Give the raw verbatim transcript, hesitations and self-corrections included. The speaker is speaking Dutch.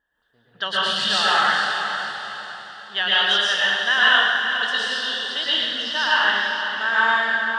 Dat is bizar. Ja, dat is echt, nou, het is, het is bizar, maar